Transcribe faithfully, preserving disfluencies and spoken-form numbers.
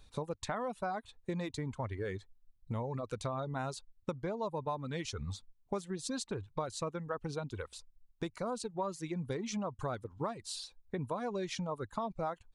So the Tariff Act in eighteen twenty-eight, known at the time as the Bill of Abominations, was resisted by Southern representatives because it was the invasion of private rights in violation of the compact